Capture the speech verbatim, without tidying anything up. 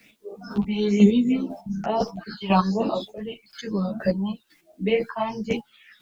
mbwirira ibibi a kugira ngo akore iby ubuhakanyi b kandi